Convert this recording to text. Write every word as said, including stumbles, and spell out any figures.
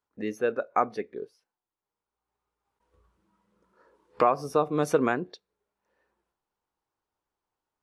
These are the objectives. Process of measurement.